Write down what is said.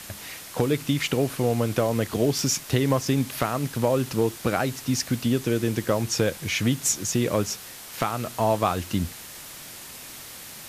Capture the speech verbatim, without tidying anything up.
Kollektivstrafen momentan ein grosses Thema sind. Fangewalt, die breit diskutiert wird in der ganzen Schweiz. Sie als Fananwältin.